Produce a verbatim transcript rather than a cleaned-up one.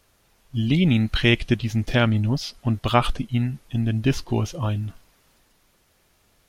Lenin prägte diesen Terminus und brachte ihn in den Diskurs ein.